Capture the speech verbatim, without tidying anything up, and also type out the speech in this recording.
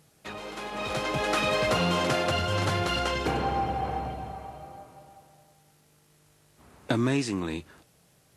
Amazingly,